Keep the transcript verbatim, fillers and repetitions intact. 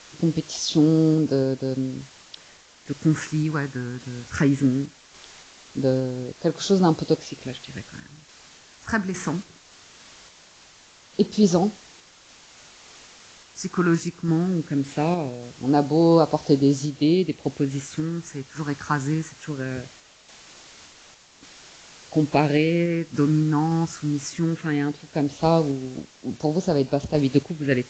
compétition, de, de, de conflit, ouais, de, de trahison, de quelque chose d'un peu toxique, là, je dirais quand même. Très blessant, épuisant, psychologiquement ou comme ça. Euh, on a beau apporter des idées, des propositions, c'est toujours écrasé, c'est toujours euh, comparé, dominant, soumission. Enfin, il y a un truc comme ça où, où pour vous ça va être basta vie de couple, vous allez